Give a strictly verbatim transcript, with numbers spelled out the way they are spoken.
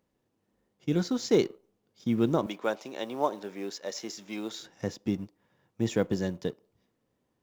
he also said he will not be granting any more interviews as his views has been misrepresented